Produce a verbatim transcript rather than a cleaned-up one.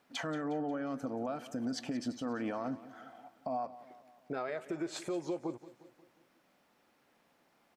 turn it all the way onto the left. In this case, it's already on. Uh, now, after this fills up with